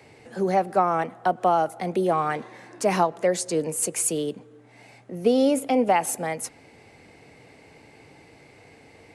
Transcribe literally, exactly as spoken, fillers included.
who have gone above and beyond to help their students succeed. These investments